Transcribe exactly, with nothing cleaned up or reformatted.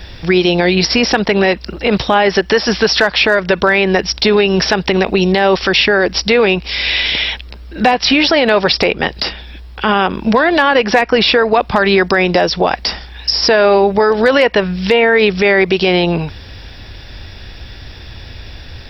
reading, or you see something that implies that this is the structure of the brain that's doing something that we know for sure it's doing, that's usually an overstatement. Um, we're not exactly sure what part of your brain does what. So we're really at the very, very beginning